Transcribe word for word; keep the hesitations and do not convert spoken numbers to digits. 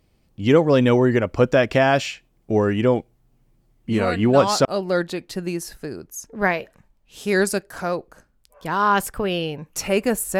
you don't really know where you're going to put that cash, or you don't, you You're know, you want some allergic to these foods. Right. Here's a Coke. Yas, queen. Take a sip.